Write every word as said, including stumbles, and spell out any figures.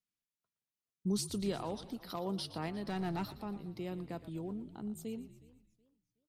Musst du dir auch die grauen Steine deiner Nachbarn in deren Gabionen ansehen?